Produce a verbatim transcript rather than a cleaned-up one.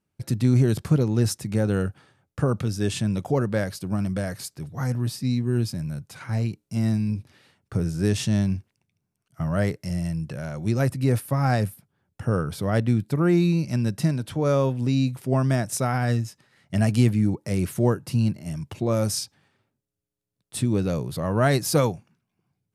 to do here is put a list together per position, the quarterbacks, the running backs, the wide receivers, and the tight end position. All right. And uh, we like to give five per. So I do three in the ten to twelve league format size, and I give you a fourteen and plus two of those. All right. So